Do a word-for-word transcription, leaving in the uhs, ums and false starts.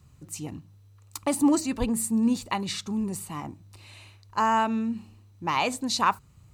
reduzieren. Es muss übrigens nicht eine Stunde sein. Ähm, meistens schafft